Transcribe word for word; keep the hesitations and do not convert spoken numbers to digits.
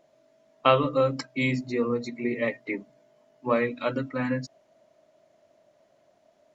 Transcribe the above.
Our Earth is geologically active, while other planets